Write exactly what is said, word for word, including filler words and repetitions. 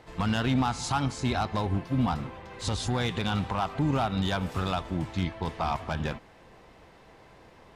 menerima sanksi atau hukuman sesuai dengan peraturan yang berlaku di Kota Banjar.